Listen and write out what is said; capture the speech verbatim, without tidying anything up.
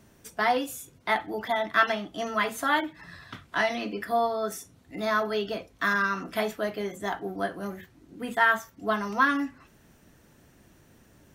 space at Wilcan, I mean in Wayside, only because now we get um, caseworkers that will work with, with us one-on-one.